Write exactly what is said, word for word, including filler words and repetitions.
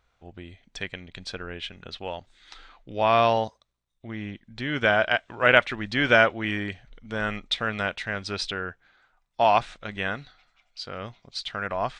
will be taken into consideration as well. While we do that, right after we do that, we then turn that transistor off again. So let's turn it off.